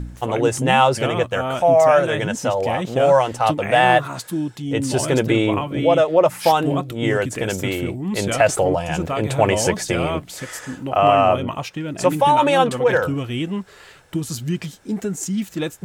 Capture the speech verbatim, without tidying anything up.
on the list now is going to get their car. They're going to sell a lot more on top of that. It's just going to be, what a what a fun year it's going to be in Tesla land in twenty sixteen. Um, so follow me on Twitter. Du hast es wirklich intensiv die letzten